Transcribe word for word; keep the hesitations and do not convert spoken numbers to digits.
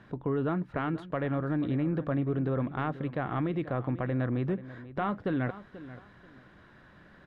குழுதான் France படையினருடன் இணைந்து பணிபுரிந்து வரும் ஆப்பிரிக்கா அமைதி காக்கும் படையினர் மீது தாக்குதல் நட